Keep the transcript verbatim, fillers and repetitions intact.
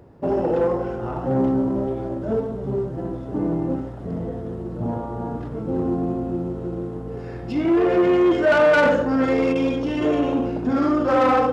Jesus preaching to the